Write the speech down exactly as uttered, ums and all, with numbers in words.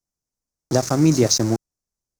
La familia se mudó.